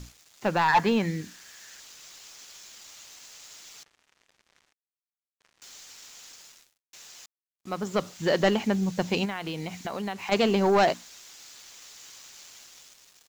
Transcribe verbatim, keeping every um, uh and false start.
فبعدين ما بالظبط ده اللي احنا متفقين عليه، ان احنا قلنا الحاجة اللي هو